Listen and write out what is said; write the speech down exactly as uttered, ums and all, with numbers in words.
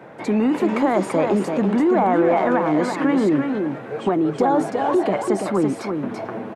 to move the cursor into the blue area around the screen. When he does, he gets a sweet.